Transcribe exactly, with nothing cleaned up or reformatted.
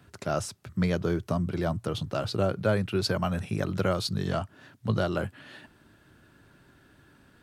clasp med och utan briljanter och sånt där. Så där, där introducerar man en hel drös nya modeller.